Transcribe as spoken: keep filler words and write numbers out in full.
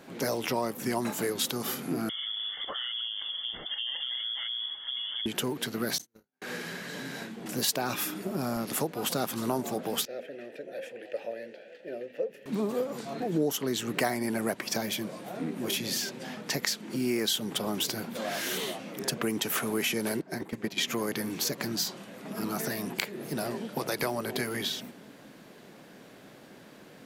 They'll drive the on-field stuff. Uh, you talk to the rest of the staff, uh, the football staff and the non-football staff, and I think they're fully behind. You know, Walsall is regaining a reputation, which is takes years sometimes to to bring to fruition and, and can be destroyed in seconds. And I think, you know, what they don't want to do is